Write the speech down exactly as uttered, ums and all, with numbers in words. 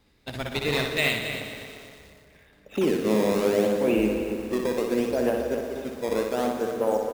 da far vedere al tempo. Sì, no, poi ricordo che in Italia per supporre tante sto